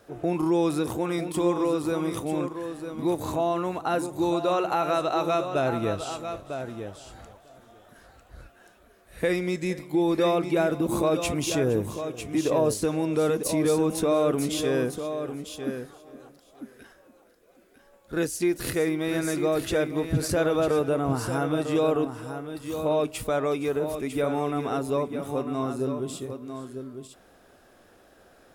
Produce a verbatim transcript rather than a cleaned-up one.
اون روزه خون اینطور روزه میخون، گفت خانوم از گودال عقب عقب برگشت. هی میدید گودال گرد و خاک میشه، دید آسمون داره تیره و تار میشه. رسید خیمه نگاه کرد، گفت پسر برادرم همه جا رو خاک فرا گرفته، گمانم عذاب میخواد نازل بشه.